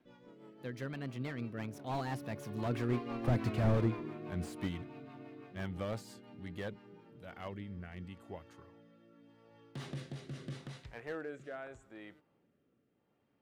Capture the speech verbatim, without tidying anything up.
Their German engineering brings all aspects of luxury, practicality, and speed. And thus, we get the Audi ninety Quattro. And here it is, guys, the